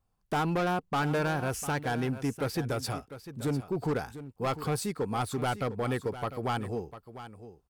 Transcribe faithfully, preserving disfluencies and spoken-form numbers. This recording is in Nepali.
ताम्बडा पान्डरा रस्साका निम्ति प्रसिद्ध छ, जुन कुखुरा वा खसीको मासुबाट बनेको पकवान हो।